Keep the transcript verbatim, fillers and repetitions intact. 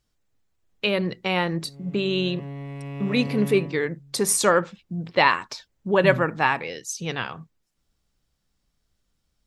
and and be reconfigured to serve that, whatever mm. that is, you know.